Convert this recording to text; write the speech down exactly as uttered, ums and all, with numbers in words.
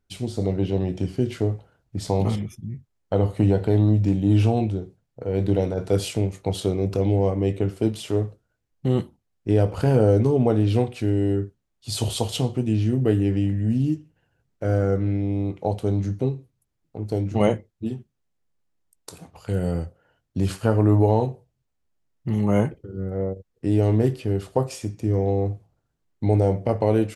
ça n'avait jamais été fait, tu vois. Et ça en Ouais, dessous. bah, c'est lui. Alors qu'il y a quand même eu des légendes euh, de la natation. Je pense euh, notamment à Michael Phelps, tu vois. Hmm. Et après, euh, non, moi, les gens que, qui sont ressortis un peu des J O, bah, il y avait eu lui, euh, Antoine Dupont. Antoine Dupont, Ouais. oui. Après, euh, les frères Lebrun. Ouais. euh, et un mec, euh, je crois que c'était en... Mais on n'a pas parlé,